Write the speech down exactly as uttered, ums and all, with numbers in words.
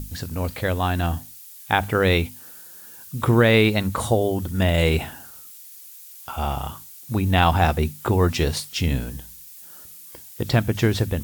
of North Carolina after a gray and cold May. Uh, we now have a gorgeous June. The temperatures have been